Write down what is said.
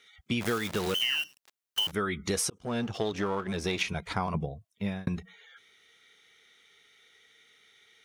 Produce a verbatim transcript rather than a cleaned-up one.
be very deliberate, very disciplined, hold your organization accountable. And